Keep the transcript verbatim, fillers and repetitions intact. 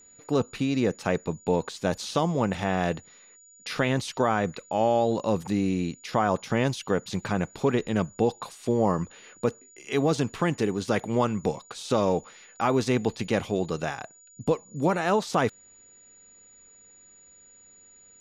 encyclopedia type of books that someone had transcribed all of the trial transcripts and kind of put it in a book form, but it wasn't printed. It was like one book. So I was able to get hold of that. But what else I